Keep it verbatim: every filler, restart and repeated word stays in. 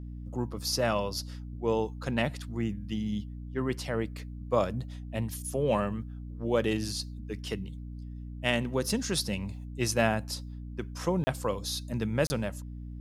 group of cells will connect with the ureteric bud and form what is the kidney. And what's interesting is that the pronephros and the mesonephros